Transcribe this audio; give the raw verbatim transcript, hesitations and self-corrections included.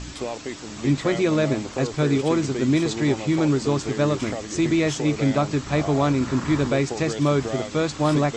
In twenty eleven, as per the orders of the Ministry of Human Resource Development, C B S E conducted Paper one in computer-based test mode for the first one lakh